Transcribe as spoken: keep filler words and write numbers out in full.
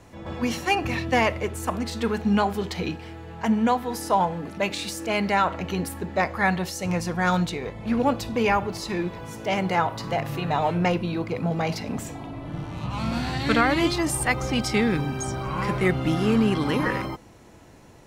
We think that it's something to do with novelty. A novel song makes you stand out against the background of singers around you. You want to be able to stand out to that female and maybe you'll get more matings. But are they just sexy tunes? Could there be any lyrics?